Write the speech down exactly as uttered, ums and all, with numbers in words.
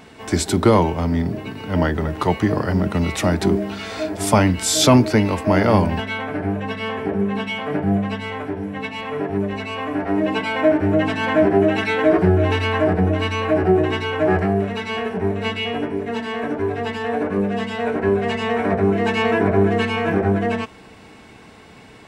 This to go. I mean, am I going to copy or am I going to try to find something of my own?